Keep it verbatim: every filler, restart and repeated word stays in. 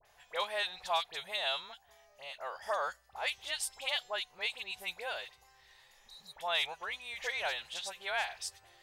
Go ahead and talk to him, and, or her. I just can't, like, make anything good. Plain, we're bringing you trade items just like you asked.